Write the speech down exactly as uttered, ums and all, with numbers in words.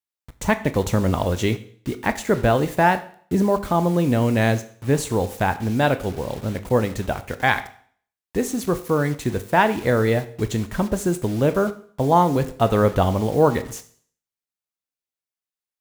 Technical terminology, the extra belly fat is more commonly known as visceral fat in the medical world and according to Doctor Ack. This is referring to the fatty area which encompasses the liver along with other abdominal organs.